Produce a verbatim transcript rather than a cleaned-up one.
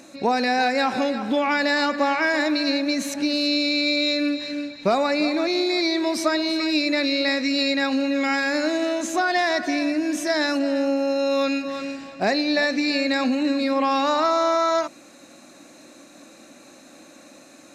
ولا يحض على طعام المسكين فويل للمصلين الذين هم عن صلاتهم ساهون الذين هم يراءون